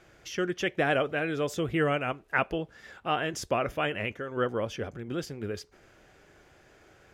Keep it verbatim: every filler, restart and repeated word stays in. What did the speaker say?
Sure to check that out. That is also here on um, Apple uh, and Spotify and Anchor and wherever else you happen to be listening to this.